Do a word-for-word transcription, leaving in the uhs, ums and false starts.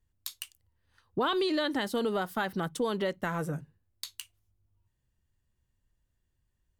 one million times one over five na two hundred thousand.